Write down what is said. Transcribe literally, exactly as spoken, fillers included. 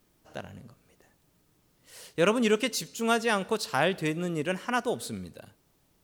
있다라는 겁니다. 여러분, 이렇게 집중하지 않고 잘 되는 일은 하나도 없습니다.